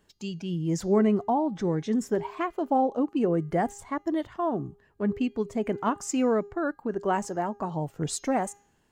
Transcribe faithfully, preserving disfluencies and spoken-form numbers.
D D is warning all Georgians that half of all opioid deaths happen at home when people take an Oxy or a Perk with a glass of alcohol for stress.